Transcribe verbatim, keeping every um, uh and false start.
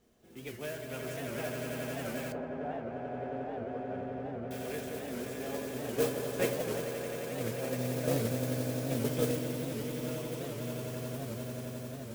Y que pueda representar por eso perfecto mucho